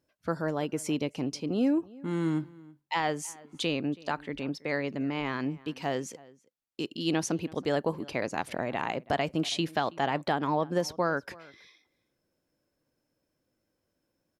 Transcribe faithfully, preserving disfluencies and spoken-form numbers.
for her legacy to continue mm. as James, Doctor James Barry, the man, because, you know, some people would be like, well, who cares after I die? But I think she felt that I've done all of this work.